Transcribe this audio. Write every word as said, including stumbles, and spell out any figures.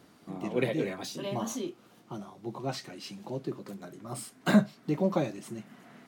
出るので羨ましい、まあ、あの僕が司会進行ということになりますで今回はですね